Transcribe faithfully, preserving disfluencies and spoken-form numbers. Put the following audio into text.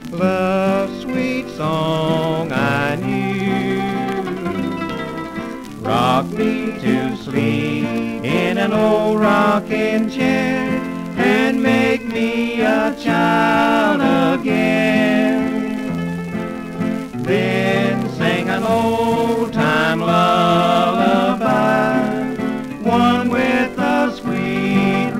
the sweet song I knew. Rock me to sleep in an old rocking chair and make me a child again. Then sing an old-time lullaby, one with a sweet